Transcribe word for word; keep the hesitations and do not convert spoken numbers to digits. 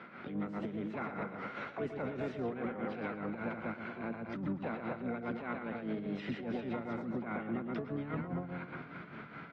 inizializzata. Questa versione non sarà andata tutta la chiamata che si piaceva ascoltare, ma torniamo